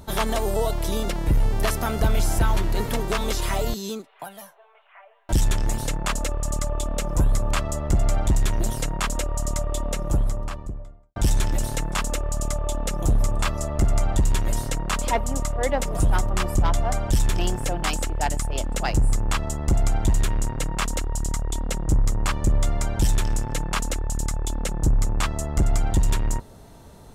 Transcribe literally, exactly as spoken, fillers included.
غنى وهو كلين، ده سبام ده مش ساوند، انتوا نجوم مش حقيقيين. Have you heard of Mustafa Mustafa? Name so nice you gotta say it twice.